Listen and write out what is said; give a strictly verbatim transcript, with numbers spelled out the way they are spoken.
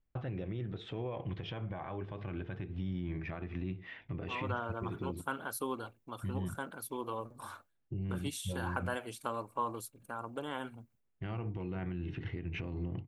عامة جميل، بس هو متشبع أوي الفترة اللي فاتت دي، مش عارف ليه ما بقاش هو فيه ده ده مخنوق بطولة. خنقة سودا، مخنوق مم. خنقة سودا والله. مم. مفيش حد عارف يشتغل خالص وبتاع، ربنا يعينهم. يا رب والله يعمل اللي فيه الخير إن شاء الله.